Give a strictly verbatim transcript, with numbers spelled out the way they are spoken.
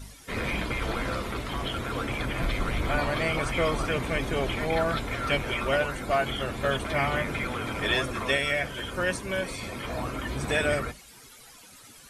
Uh, my name is Cold Steel twenty-two oh four. Jumping weather spotting for the first time. It is the day after Christmas. Instead of